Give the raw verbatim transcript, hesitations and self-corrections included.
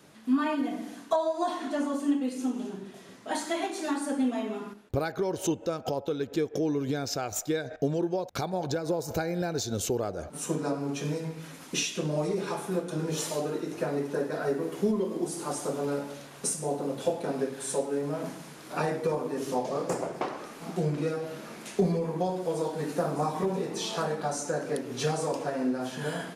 Mayli, Allah jazosini bersin buni. Boshqa hech narsa demayman. Prokuror suddan qotillikka qo'l urgan shaxsga umrbod qamoq jazosi tayinlanishini so'radi. Sudlanuvchining ijtimoiy xavfli qilmish sodir etganlikdagi aybi to'liq o'z tasdig'ini, isbotini topgan deb hisoblayman. Aybdor deb topib, unga umrbod ozodlikdan mahrum etish tariqasidagi jazo tayinlashni